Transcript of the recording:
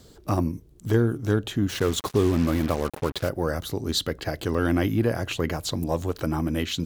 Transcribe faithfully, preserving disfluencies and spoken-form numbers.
Um, their their two shows, Clue and Million Dollar Quartet, were absolutely spectacular, and Aida actually got some love with the nominations